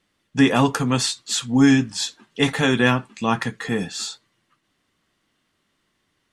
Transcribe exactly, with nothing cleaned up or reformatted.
The alchemist's words echoed out like a curse.